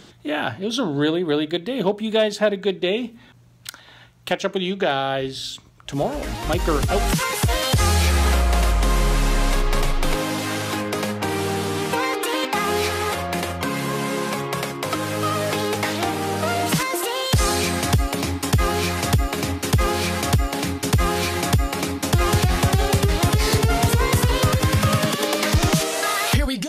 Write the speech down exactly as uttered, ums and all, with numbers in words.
yeah, it was a really, really good day. Hope you guys had a good day. Catch up with you guys tomorrow. Mike out.